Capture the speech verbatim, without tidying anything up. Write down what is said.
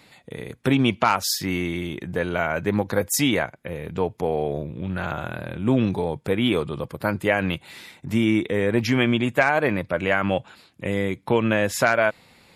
eh, primi passi della democrazia eh, dopo un lungo periodo, dopo tanti anni di eh, regime militare. Ne parliamo eh, con Sara